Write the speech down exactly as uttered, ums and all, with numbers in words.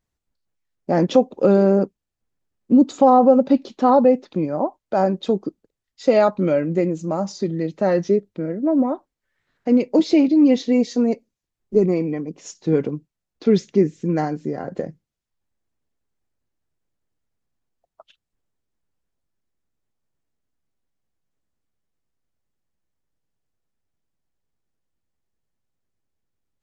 Yani çok e, mutfağı bana pek hitap etmiyor. Ben çok şey yapmıyorum, deniz mahsulleri tercih etmiyorum ama hani o şehrin yaşayışını deneyimlemek istiyorum. Turist gezisinden ziyade.